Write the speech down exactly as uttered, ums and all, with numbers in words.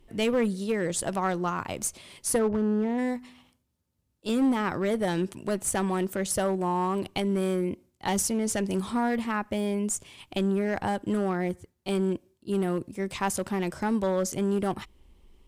They were years of our lives. So when you're in that rhythm with someone for so long, and then as soon as something hard happens and you're up north and, you know, your castle kind of crumbles and you don't